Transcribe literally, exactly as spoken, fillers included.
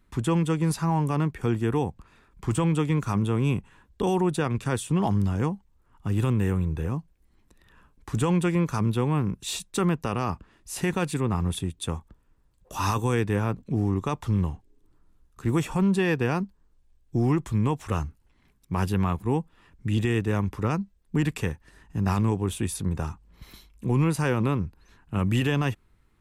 부정적인 상황과는 별개로 부정적인 감정이 떠오르지 않게 할 수는 없나요? 아, 이런 내용인데요. 부정적인 감정은 시점에 따라 세 가지로 나눌 수 있죠. 과거에 대한 우울과 분노, 그리고 현재에 대한 우울, 분노, 불안, 마지막으로 미래에 대한 불안, 뭐 이렇게 나누어 볼 수 있습니다. 오늘 사연은 미래나